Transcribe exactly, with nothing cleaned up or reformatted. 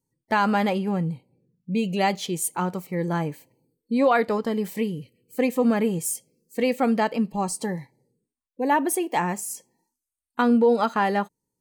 Tama na iyon. Be glad she's out of your life. You are totally free. Free from Maris. Free from that imposter. Wala ba sa itaas? Ang buong akala